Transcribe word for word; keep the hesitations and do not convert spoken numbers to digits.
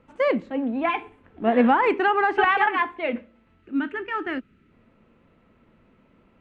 Yes, अरे वाह, इतना बड़ा शब्द, मतलब क्या होता है?